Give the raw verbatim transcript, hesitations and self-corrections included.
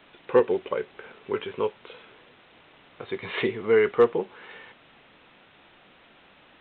purple pipe, which is not, as you can see, very purple.